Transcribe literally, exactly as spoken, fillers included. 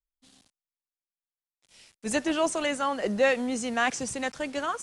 Vous êtes toujours sur les ondes de Musimax. C'est notre grand